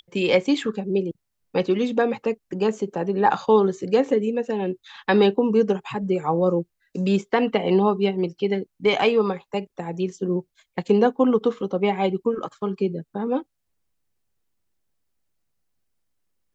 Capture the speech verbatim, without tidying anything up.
تيأسيش وكملي. ما تقوليش بقى محتاج جلسة تعديل، لا خالص. الجلسة دي مثلا اما يكون بيضرب حد يعوره، بيستمتع ان هو بيعمل كده، ده ايوه محتاج تعديل سلوك. لكن ده كله طفل طبيعي عادي، كل الاطفال كده، فاهمة؟